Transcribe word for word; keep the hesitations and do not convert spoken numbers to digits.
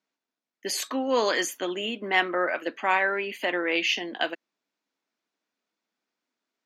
The school is the lead member of the Priory Federation of